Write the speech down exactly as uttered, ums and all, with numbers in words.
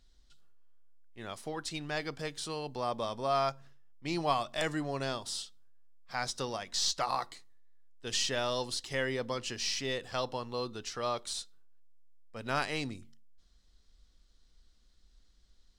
You know, fourteen megapixel, blah, blah, blah. Meanwhile, everyone else has to, like, stock the shelves, carry a bunch of shit, help unload the trucks. But not Amy.